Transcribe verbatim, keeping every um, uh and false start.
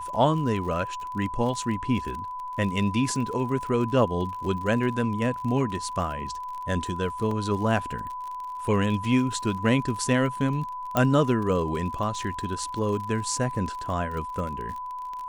On they rushed, repulse repeated, an indecent overthrow doubled would render them yet more despised, and to their foes a laughter. For in view stood ranked of seraphim, another row in posture to explode their second tire of thunder.